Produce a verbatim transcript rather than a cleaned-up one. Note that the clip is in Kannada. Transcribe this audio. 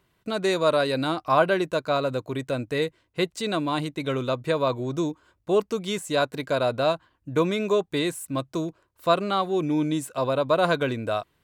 ಕೃಷ್ಣದೇವರಾಯನ ಆಡಳಿತ ಕಾಲದ ಕುರಿತಂತೆ ಹೆಚ್ಚಿನ ಮಾಹಿತಿಗಳು ಲಭ್ಯವಾಗುವುದು ಪೋರ್ತುಗೀಸ್ ಯಾತ್ರಿಕರಾದ ಡೊಮಿಂಗೋ ಪೇಸ್ ಮತ್ತು ಫರ್ನಾವೊ ನೂನೀಜ್ ಅವರ ಬರಹಗಳಿಂದ.